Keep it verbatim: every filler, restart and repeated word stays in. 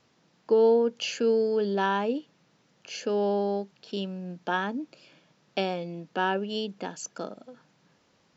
Goh Chiew Lye Cheo Kim Ban and Barry Desker